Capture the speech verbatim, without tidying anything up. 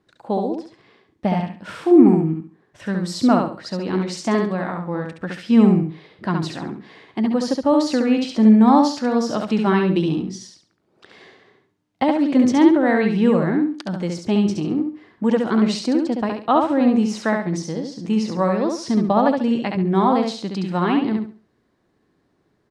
called perfumum, through smoke. So we understand where our word perfume comes from. And it was supposed to reach the nostrils of divine beings. Every contemporary viewer of this painting would have understood that by offering these fragrances, these royals symbolically acknowledged the divine